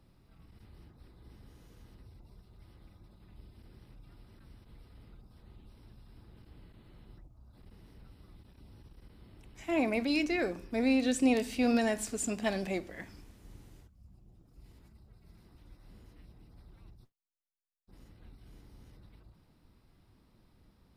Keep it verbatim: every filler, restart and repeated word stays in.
Hey, maybe you do. Maybe you just need a few minutes with some pen and paper.